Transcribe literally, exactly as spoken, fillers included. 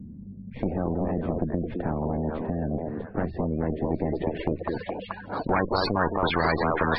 She held the edge of the beach towel in its hand, pressing the edges against her cheeks. White smoke was rising from the